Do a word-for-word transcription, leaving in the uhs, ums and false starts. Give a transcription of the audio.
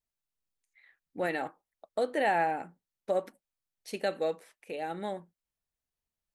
Bueno, otra pop, chica pop que amo